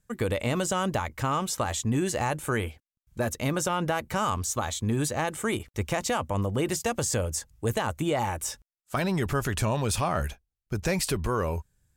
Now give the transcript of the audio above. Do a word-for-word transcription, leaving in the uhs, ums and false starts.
or go to amazon.com slash news ad free. That's amazon.com slash news ad free to catch up on the latest episodes without the ads. Finding your perfect home was hard, but thanks to Burrow,